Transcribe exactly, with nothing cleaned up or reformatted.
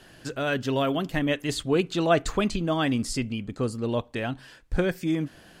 Uh, July first came out this week. July twenty-ninth in Sydney because of the lockdown. Perfume